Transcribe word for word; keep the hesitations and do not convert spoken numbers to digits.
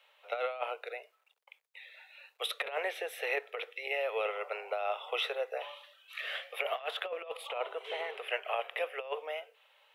रहा करें। मुस्कुराने से सेहत बढ़ती है और बंदा खुश रहता है। तो फ्रेंड आज का व्लॉग स्टार्ट करते हैं। तो फ्रेंड आज के व्लॉग में